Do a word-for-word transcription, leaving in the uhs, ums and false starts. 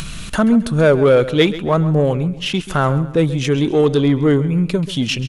Coming to her work late one morning, she found the usually orderly room in confusion.